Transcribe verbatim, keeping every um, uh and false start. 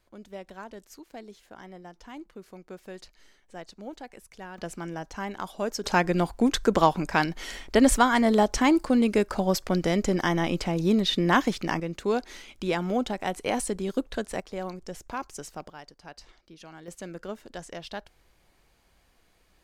Und wer gerade zufällig für eine Lateinprüfung büffelt, seit Montag ist klar, dass man Latein auch heutzutage noch gut gebrauchen kann. Denn es war eine lateinkundige Korrespondentin einer italienischen Nachrichtenagentur, die am Montag als erste die Rücktrittserklärung des Papstes verbreitet hat. Die Journalistin begriff, dass er statt